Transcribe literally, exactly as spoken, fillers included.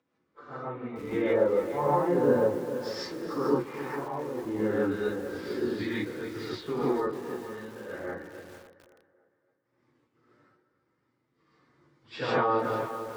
Come here, find the spirituality of this is stored in there. John